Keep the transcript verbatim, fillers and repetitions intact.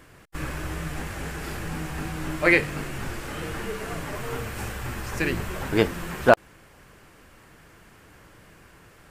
Oke. Steady. Oke.